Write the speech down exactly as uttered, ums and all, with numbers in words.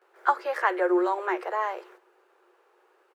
โอเคค่ะเดี๋ยวหนูลองใหม่ก็ได้